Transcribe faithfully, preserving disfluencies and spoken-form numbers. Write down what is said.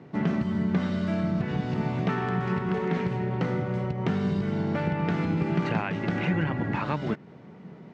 자, 이제 택을 한번 박아보겠습니다.